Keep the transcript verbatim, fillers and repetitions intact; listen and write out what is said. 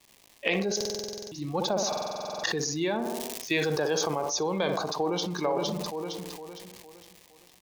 Enges, die Mutter Theresia, während der Reformation beim katholischen Glauben, katholischen, katholischen